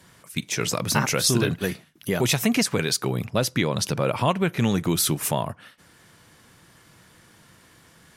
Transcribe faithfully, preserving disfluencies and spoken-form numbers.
features that I was interested Absolutely. in. Yeah. Which I think is where it's going. Let's be honest about it. Hardware can only go so far.